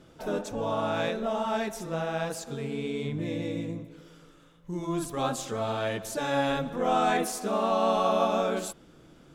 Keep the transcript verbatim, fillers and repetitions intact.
The twilight's last gleaming, whose broad stripes and bright stars